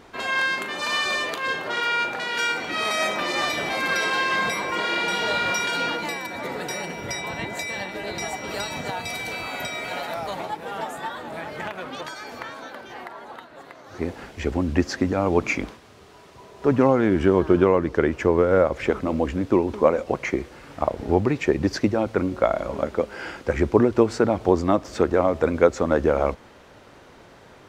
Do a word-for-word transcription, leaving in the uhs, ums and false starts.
Je, že on vždycky dělal oči. To dělali, že jo, to dělali Krejčové a všechno možný tu loutku, ale oči a v obličej vždycky dělal Trnka, jo, jako. Takže podle toho se dá poznat, co dělal Trnka, co nedělal.